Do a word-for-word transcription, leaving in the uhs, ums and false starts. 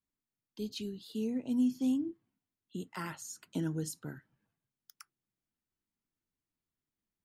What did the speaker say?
"Did you hear anything?" he asked in a whisper.